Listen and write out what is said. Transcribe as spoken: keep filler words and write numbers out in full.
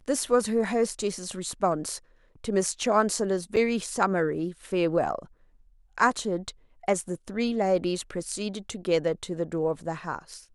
This was her hostess's response to Miss Chancellor's very summary farewell, uttered as the three ladies proceeded together to the door of the house.